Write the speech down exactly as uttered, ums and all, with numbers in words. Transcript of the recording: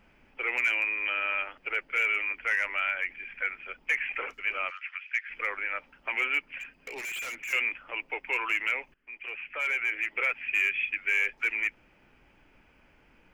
Rămâne un uh, reper în întreaga mea existență. Extraordinar, a fost extraordinar. Am văzut un eșantion al poporului meu într-o stare de vibrație și de demnitate